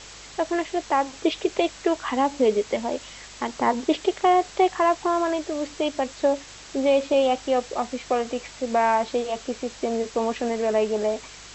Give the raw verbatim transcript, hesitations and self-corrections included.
তখন আসলে তার দৃষ্টিতে একটু খারাপ হয়ে যেতে হয়। আর তার দৃষ্টিতে খারাপ হওয়া মানে তো বুঝতেই পারছো যে সেই একই অফিস পলিটিক্স বা সেই একই সিস্টেম, যে প্রমোশনের বেলায় গেলে